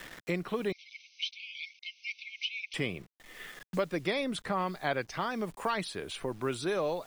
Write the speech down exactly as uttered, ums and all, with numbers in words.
including the refugee team. But the games come at a time of crisis for Brazil